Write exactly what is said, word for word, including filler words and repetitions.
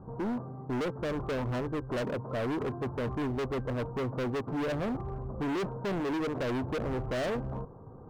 Left hand Chauhan के club अबकारी एक सौ चौंतीस के तहत सर्वे किया है। लिस्ट मिली जानकारी के अनुसार